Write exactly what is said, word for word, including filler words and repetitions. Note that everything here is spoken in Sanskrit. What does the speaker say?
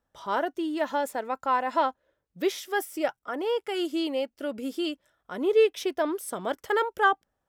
भारतीयः सर्वकारः विश्वस्य अनेकैः नेतृभिः अनिरीक्षितं समर्थनं प्राप्नोत्।